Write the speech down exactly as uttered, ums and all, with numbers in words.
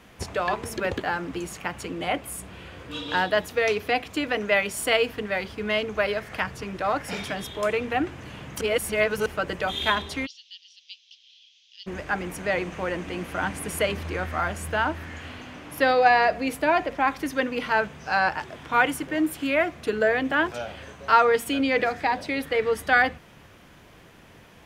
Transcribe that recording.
dogs with um, these catting nets. Uh, that's very effective and very safe and very humane way of catching dogs and transporting them. Yes, here it was for the dog catchers. I mean, it's a very important thing for us, the safety of our staff. So uh, we start the practice when we have uh, participants here to learn that. Our senior dog catchers, they will start